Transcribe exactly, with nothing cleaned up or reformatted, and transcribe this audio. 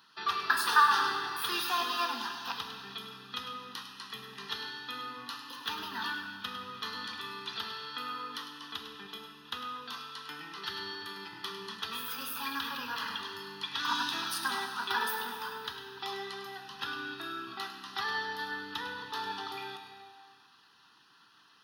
水星見えるんだって。行ってみない？水星の降る夜、この気持ちともお別れするんだ。